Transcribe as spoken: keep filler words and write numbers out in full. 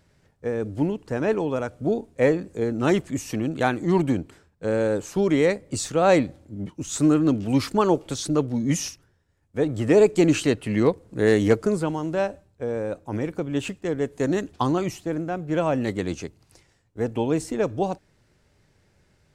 E, bunu temel olarak bu El e, Naif üssünün yani Ürdün, e, Suriye, İsrail sınırının buluşma noktasında bu üs ve giderek genişletiliyor. E, yakın zamanda e, Amerika Birleşik Devletleri'nin ana üslerinden biri haline gelecek. Ve dolayısıyla bu